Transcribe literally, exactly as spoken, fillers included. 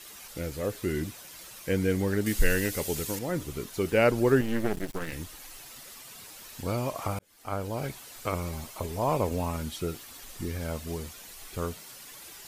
as our food. And then we're going to be pairing a couple different wines with it. So, Dad, what are you going to be bringing? Well, I, I like uh, a lot of wines that you have with turkey.